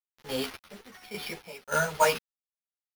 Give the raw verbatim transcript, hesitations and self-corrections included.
need tissue paper, white